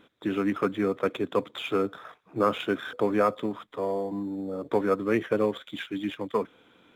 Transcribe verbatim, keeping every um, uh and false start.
Jeżeli chodzi o takie top trzy naszych powiatów, to powiat wejherowski sześćdziesiąt osiem